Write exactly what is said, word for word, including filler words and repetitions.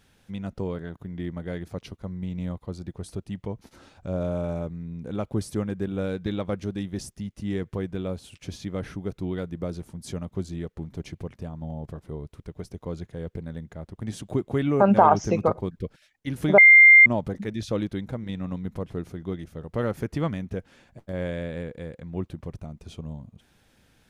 camminatore, quindi magari faccio cammini o cose di questo tipo. Ehm, la questione del, del lavaggio dei vestiti e poi della successiva asciugatura di base funziona così, appunto ci portiamo proprio tutte queste cose che hai appena elencato, quindi su que- quello ne avevo tenuto conto. Il frigorifero no, perché di solito in cammino non mi porto il frigorifero, però effettivamente è, è, è molto importante, sono